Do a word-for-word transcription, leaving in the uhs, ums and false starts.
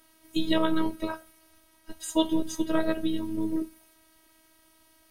I llevant en clar, et foto, et fotrà garbí el núvol.